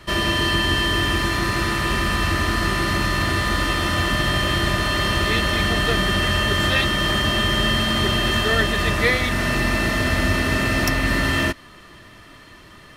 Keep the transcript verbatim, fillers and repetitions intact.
Engine comes up to fifty percent. The starter is engaged.